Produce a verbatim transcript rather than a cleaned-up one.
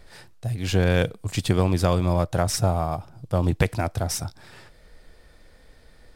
Takže určite veľmi zaujímavá trasa a veľmi pekná trasa.